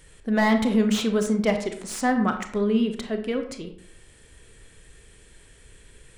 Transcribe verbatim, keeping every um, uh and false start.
The man to whom she was indebted for so much believed her guilty.